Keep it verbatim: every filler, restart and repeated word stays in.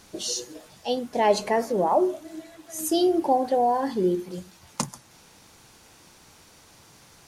Em traje casual? se encontram ao ar livre.